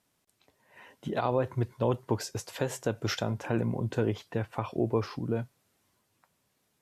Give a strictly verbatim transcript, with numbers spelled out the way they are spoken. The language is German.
Die Arbeit mit Notebooks ist fester Bestandteil im Unterricht der Fachoberschule.